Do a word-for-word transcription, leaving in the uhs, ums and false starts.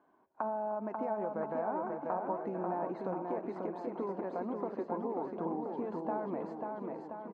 Με τι άλλο βέβαια, από την ιστορική επίσκεψη του Βρετανού Πρωθυπουργού, του Keir Starmer,